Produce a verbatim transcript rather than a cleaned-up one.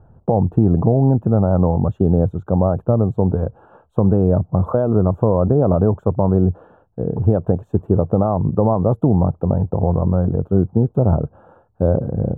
om tillgången till den här enorma kinesiska marknaden som det, som det är att man själv vill ha fördelar. Det är också att man vill eh, helt enkelt se till att den an, de andra stormakterna inte har några möjligheter att utnyttja det här. Eh,